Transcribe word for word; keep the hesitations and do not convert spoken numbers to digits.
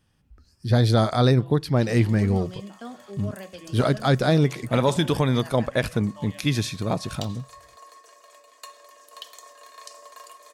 zijn ze daar alleen op korte termijn even mee geholpen. Hm. Dus u- uiteindelijk... Maar er was nu toch gewoon in dat kamp echt een, een crisissituatie gaande?